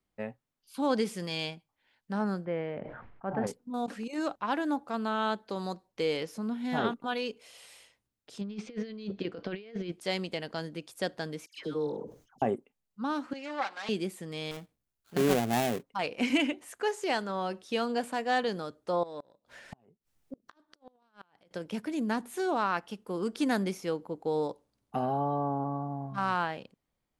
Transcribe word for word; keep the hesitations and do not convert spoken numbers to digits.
ね。そうですね。なので、はい。私も冬あるのかなと思って、その辺あんはい。まり気にせずにっていうか、とりあえず行っちゃえみたいな感じで来ちゃったんですけど、はい。まあ冬はないですね。なん冬か、はない。はい。少しあの気温が下がるのと、はい。あとは、えっと、逆に夏は結構雨季なんですよ、ここ。ああ、ははい。